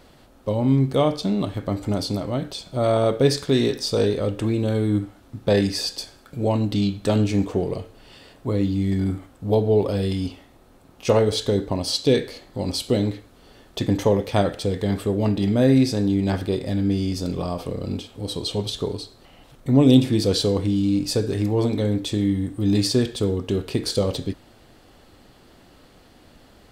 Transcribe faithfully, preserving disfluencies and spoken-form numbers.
Baumgarten, I hope I'm pronouncing that right. Uh, basically it's a Arduino based one D dungeon crawler where you wobble a gyroscope on a stick or on a spring to control a character going through a one D maze, and you navigate enemies and lava and all sorts of obstacles. In one of the interviews I saw, he said that he wasn't going to release it or do a Kickstarter